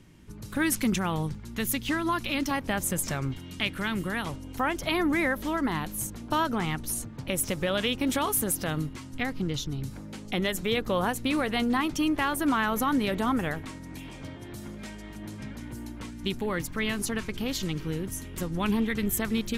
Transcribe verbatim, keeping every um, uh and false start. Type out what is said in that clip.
cruise control, the SecureLock anti-theft system, a chrome grille, front and rear floor mats, fog lamps, a stability control system, air conditioning, and this vehicle has fewer than nineteen thousand miles on the odometer. The Ford's pre-owned certification includes the one hundred seventy-two